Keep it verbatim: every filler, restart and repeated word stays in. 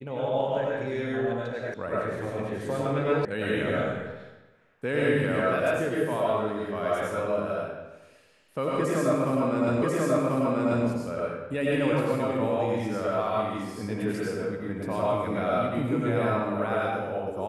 you know, all that gear, all that tech, right? If you're fundamental, there you go. There you go. That's good fatherly advice. I love that. Focus on the fundamentals. Focus on the fundamentals. But yeah, you know what's funny with all these uh, hobbies and interests that we've been talking about. You can go down a rabbit hole with